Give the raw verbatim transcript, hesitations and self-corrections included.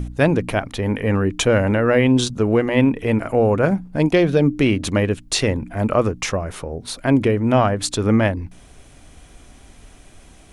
Then the captain, in return, arranged the women in order, and gave them beads made of tin and other trifles, and gave knives to the men.